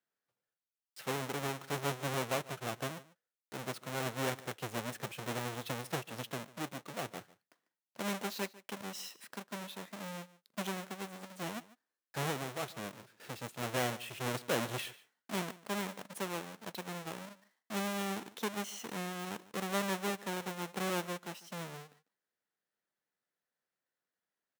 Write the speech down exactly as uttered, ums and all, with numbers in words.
Swoją drogą, kto z nas bywał w Alpach latem, ten doskonale wie, jak takie zjawiska przebiegają w rzeczywistości, zresztą nie tylko w Alpach. Pamiętasz, jak kiedyś w Karkonoszach urzędnikowie widzieli? No, no właśnie, ja się zastanawiałem, czy się nie rozpędzisz. Nie, nie, pamiętam, co było, dlaczego nie było. Oni kiedyś yy, urwano wielka lodowa bryła wielkości.